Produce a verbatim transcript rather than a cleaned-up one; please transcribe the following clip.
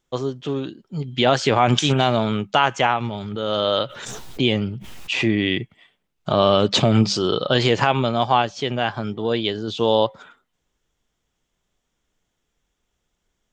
都是就你比较喜欢进那种大加盟的店去呃充值，而且他们的话现在很多也是说